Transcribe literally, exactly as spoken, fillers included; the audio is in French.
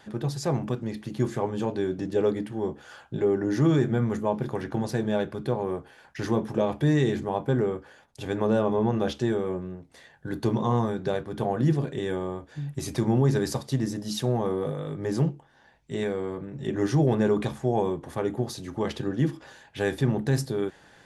Potter, c'est ça, mon pote m'expliquait au fur et à mesure de- des dialogues et tout, euh, le, le jeu. Et même, moi, je me rappelle quand j'ai commencé à aimer Harry Potter, euh, je jouais à Poudlard R P et je me rappelle, euh, j'avais demandé à ma maman de m'acheter euh, le tome un d'Harry Potter en livre. Et, euh, Mm. et c'était au moment où ils avaient sorti les éditions euh, maison. Et, euh, et le jour où on est allé au Carrefour euh, pour faire les courses et du coup acheter le livre, j'avais fait mon test. euh,